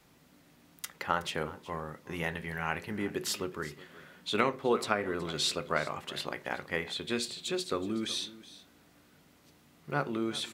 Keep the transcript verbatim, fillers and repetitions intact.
concha or the end of your knot. It can be a bit slippery. So don't pull it tight or it'll just slip right off just like that, okay? So just, just a loose, not loose,